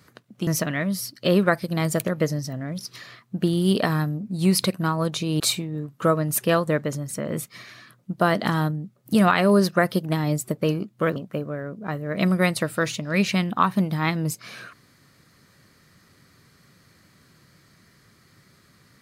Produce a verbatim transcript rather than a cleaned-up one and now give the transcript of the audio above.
the business owners, A, recognize that they're business owners, B, um, use technology to grow and scale their businesses. But, um, you know, I always recognized that they were, they were either immigrants or first generation. Oftentimes,